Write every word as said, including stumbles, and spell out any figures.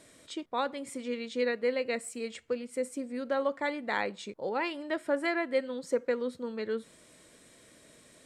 podem se dirigir à delegacia de polícia civil da localidade ou ainda fazer a denúncia pelos números